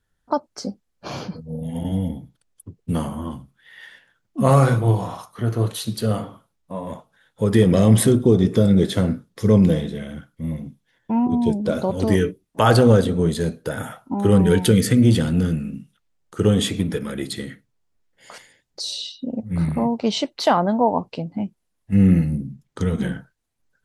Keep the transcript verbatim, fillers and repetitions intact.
맞지? 오, 그렇구나. 응. 아이고, 그래도 진짜, 어, 어디에 마음 쓸 곳 있다는 게 참 부럽네, 이제. 응. 이렇게 음, 딱 너도, 어디에 빠져가지고 이제 딱 그런 열정이 음, 생기지 않는 그런 시기인데 말이지. 치, 음, 그러기 쉽지 않은 것 같긴 해. 음, 그러게. 응.